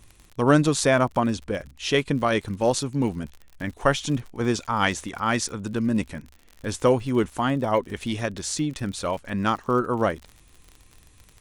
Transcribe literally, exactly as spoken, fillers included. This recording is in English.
Lorenzo sat up on his bed, shaken by a convulsive movement, and questioned with his eyes the eyes of the Dominican, as though he would find out if he had deceived himself and not heard aright.